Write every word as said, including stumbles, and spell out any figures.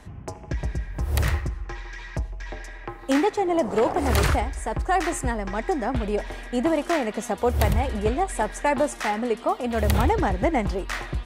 இந்த சேனலை grow பண்ண வைக்க subscribersனால மட்டும் தான் முடியும். இதுவரைக்கும் எனக்கு சப்போர்ட் பண்ண எல்லா subscribers ஃபேமிலிக்கும் என்னோட மனமார்ந்த நன்றி.